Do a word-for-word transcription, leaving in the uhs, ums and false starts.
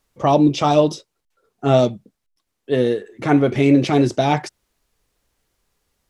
problem child, uh, uh, kind of a pain in China's back.